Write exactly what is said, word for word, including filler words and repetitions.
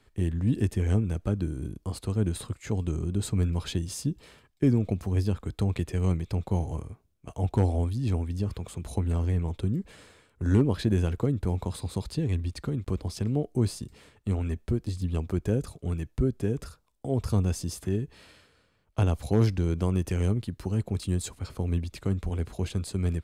Et lui, Ethereum n'a pas de, instauré de structure de, de sommet de marché ici. Et donc on pourrait se dire que tant qu'Ethereum est encore, euh, bah, encore en vie, j'ai envie de dire, tant que son premier arrêt est maintenu, le marché des altcoins peut encore s'en sortir et le Bitcoin potentiellement aussi. Et on est peut, je dis bien peut-être, on est peut-être en train d'assister à l'approche d'un Ethereum qui pourrait continuer de surperformer Bitcoin pour les prochaines semaines et